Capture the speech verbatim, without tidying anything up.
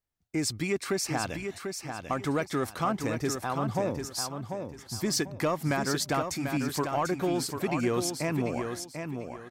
is Beatrice Haddon. Beatrice Haddon. Our Director of Content is Alan Holmes. Alan Holmes. Visit gov matters dot t v for articles, videos, and more.